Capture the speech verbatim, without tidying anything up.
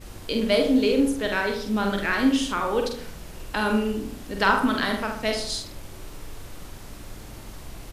in welchen Lebensbereich man reinschaut, ähm, darf man einfach feststellen,